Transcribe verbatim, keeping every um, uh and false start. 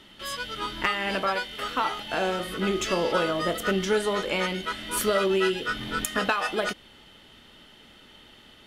and about a cup of neutral oil that's been drizzled in slowly, about like